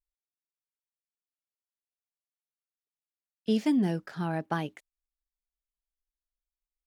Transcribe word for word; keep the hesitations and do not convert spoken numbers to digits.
Even though Kara bikes